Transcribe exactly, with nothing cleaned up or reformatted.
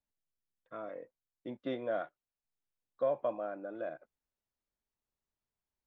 ใช่จริงๆอ่ะก็ประมาณนั้นแหละ